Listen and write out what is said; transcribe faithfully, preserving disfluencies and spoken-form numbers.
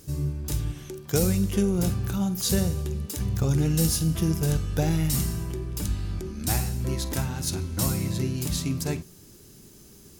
Going to a concert, gonna listen to the band. Man, these cars are noisy, seems like